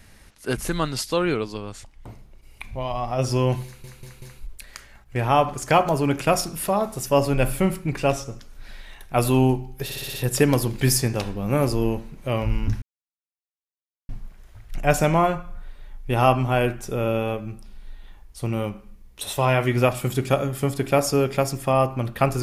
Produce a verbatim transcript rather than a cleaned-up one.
Erzähl mal eine Story oder sowas. Boah, also, wir haben, es gab mal so eine Klassenfahrt, das war so in der fünften Klasse. Also, ich, ich erzähle mal so ein bisschen darüber, ne? Also, ähm, erst einmal, wir haben halt ähm, so eine, das war ja wie gesagt fünfte, Kla fünfte Klasse, Klassenfahrt, man kannte